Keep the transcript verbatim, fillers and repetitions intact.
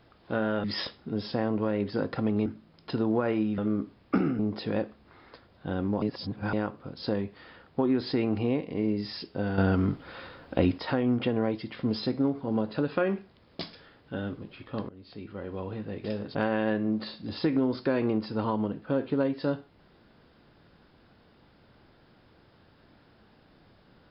uh, the sound waves that are coming in to the wave um, into it, um, what is the output. So what you're seeing here is um, a tone generated from a signal on my telephone, um, which you can't really see very well here. There you go. That's and the signal's going into the harmonic percolator.